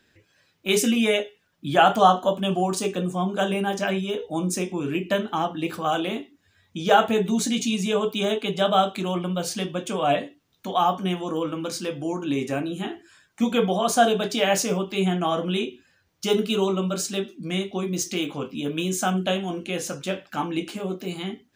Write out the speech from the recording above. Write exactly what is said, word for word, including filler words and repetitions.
इसलिए या तो आपको अपने बोर्ड से कंफर्म कर लेना चाहिए, उनसे कोई रिटर्न आप लिखवा लें, या फिर दूसरी चीज़ ये होती है कि जब आपकी रोल नंबर स्लिप बच्चों आए तो आपने वो रोल नंबर स्लिप बोर्ड ले जानी है, क्योंकि बहुत सारे बच्चे ऐसे होते हैं नॉर्मली जिनकी रोल नंबर स्लिप में कोई मिस्टेक होती है। मीन सम टाइम उनके सब्जेक्ट कम लिखे होते हैं